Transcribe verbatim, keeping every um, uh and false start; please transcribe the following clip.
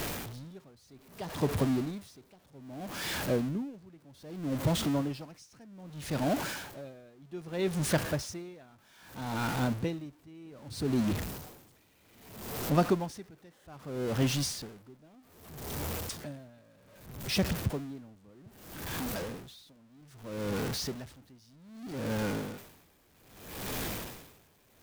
lire ces quatre premiers livres, ces quatre romans. Euh, nous, on vous les conseille. Nous, on pense que dans des genres extrêmement différents, euh, ils devraient vous faire passer un, un, un bel été ensoleillé. On va commencer peut-être par euh, Régis Godin. Euh, chapitre premier, l'envol. Euh, son livre, euh, c'est de la fantaisie. Euh,